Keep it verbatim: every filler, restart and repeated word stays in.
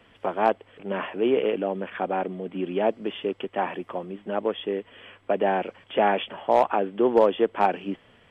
فقط نحوه اعلام خبر مدیریت بشه که تحریک‌آمیز نباشه و در جشن‌ها از دو واژه پرهیز